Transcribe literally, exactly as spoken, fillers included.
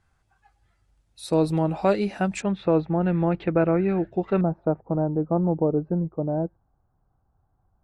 سازمانهایی همچون سازمان ما که برای حقوق مصرف کنندگان مبارزه میکند